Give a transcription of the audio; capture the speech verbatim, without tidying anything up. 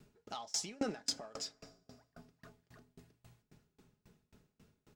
I'll see you in the next part.